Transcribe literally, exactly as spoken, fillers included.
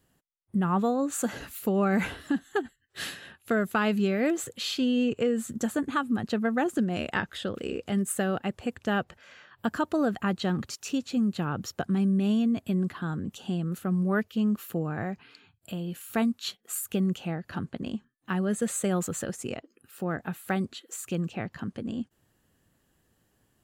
novels for for five years, she is doesn't have much of a resume, actually. And so I picked up a couple of adjunct teaching jobs, but my main income came from working for a French skincare company. I was a sales associate for a French skincare company.